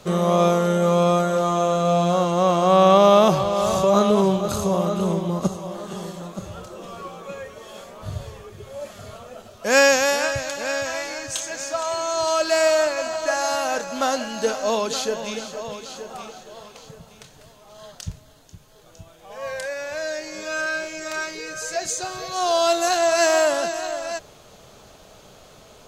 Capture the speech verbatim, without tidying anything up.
خانم خانم ای سه سال دردمند عاشقی، ای سه سال